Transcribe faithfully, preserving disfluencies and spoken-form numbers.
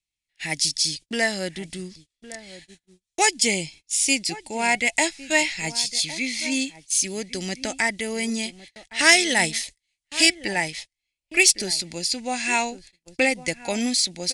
hadzidzi kple ɣeɖuɖu. Wodze si dukɔ aɖe eƒe hadzidzi vivi siwo dometɔ aɖewoe nye High Life, Hip Life, Kristo subɔsubɔhawo kple dekɔnu subɔsubɔ